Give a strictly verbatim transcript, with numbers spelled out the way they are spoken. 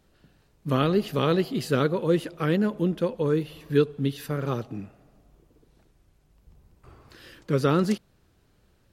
Wahrlich, wahrlich, ich sage euch, einer unter euch wird mich verraten. Da sahen sich